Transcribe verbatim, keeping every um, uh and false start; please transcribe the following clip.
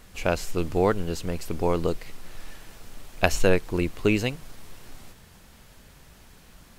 contrasts the board and just makes the board look aesthetically pleasing.